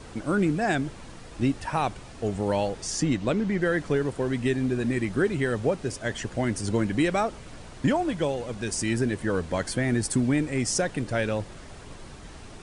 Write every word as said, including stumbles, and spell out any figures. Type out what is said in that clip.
and earning them the top overall seed. Let me be very clear before we get into the nitty-gritty here of what this extra points is going to be about. The only goal of this season, if you're a Bucks fan, is to win a second title